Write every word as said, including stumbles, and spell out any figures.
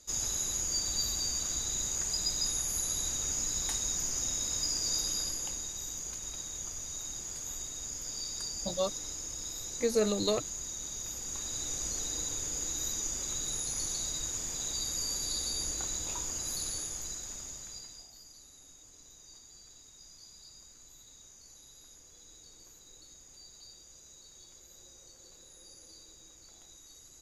Olur. Güzel olur.